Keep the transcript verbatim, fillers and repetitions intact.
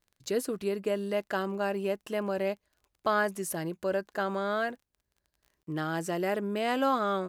रातचे सुटयेर गेल्ले कामगार येतले मरे पांच दिसांनी परत कामार? नाजाल्यार मेलों हांव.